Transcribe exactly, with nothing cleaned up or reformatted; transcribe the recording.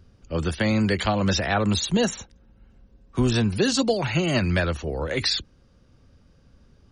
of the famed economist Adam Smith, whose invisible hand metaphor explains